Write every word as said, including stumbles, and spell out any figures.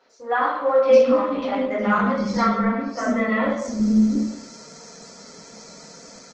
La Porte Conte and the largest number of southerners.